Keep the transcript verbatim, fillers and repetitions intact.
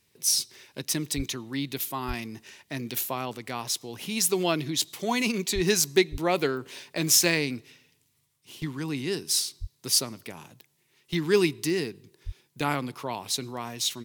It's attempting to redefine and defile the gospel. He's the one who's pointing to his big brother and saying, he really is the Son of God. He really did die on the cross and rise from